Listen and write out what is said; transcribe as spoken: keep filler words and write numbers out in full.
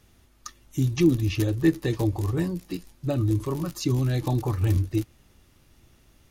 I giudici addetti ai concorrenti danno informazioni ai concorrenti.